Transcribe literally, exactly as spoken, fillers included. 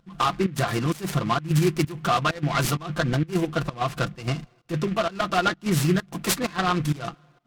आप इन जाहिलों से फरमा दीजिए कि जो काबा मुअज़्ज़मा का नंगे होकर तवाफ करते हैं कि तुम पर अल्लाह ताला की जीनत को किसने हराम किया?